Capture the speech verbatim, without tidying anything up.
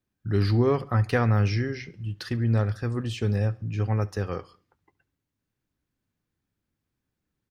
Le joueur incarne un juge du tribunal révolutionnaire durant la Terreur.